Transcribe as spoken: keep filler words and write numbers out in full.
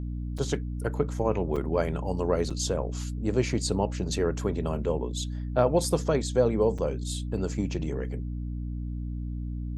Just a, a quick final word, Wayne, on the raise itself. You've issued some options here at twenty-nine dollars. Uh, what's the face value of those in the future, do you reckon?